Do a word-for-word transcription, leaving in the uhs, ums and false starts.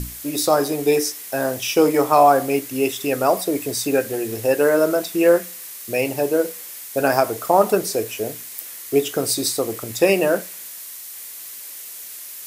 resizing this and show you how I made the H T M L. So you can see that there is a header element here, main header. Then I have a content section which consists of a container,